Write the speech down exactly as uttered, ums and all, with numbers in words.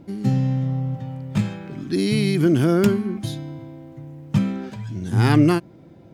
Leaving hurts, and I'm not